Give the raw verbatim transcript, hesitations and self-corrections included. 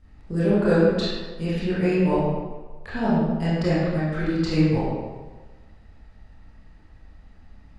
Little goat, if you're able, come and deck my pretty table.